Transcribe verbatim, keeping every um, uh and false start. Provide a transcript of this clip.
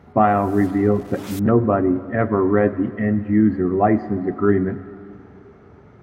file reveals that nobody ever read the end-user license agreement.